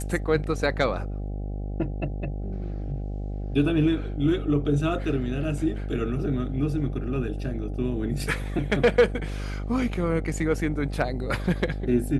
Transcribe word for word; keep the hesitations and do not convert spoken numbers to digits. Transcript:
este cuento se ha acabado. Yo también lo, lo, lo pensaba terminar así, pero no se, me, no se me ocurrió lo del chango, estuvo buenísimo. Uy, qué bueno que sigo siendo un chango. Sí, sí.